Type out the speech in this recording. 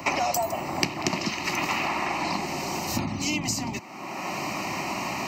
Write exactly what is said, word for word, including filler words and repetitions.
İyi misin?